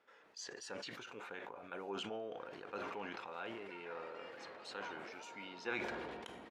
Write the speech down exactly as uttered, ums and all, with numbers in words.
c'est un petit peu ce qu'on fait, quoi. Malheureusement, il n'y a pas tout le temps du travail et euh, c'est pour ça que je, je suis avec toi.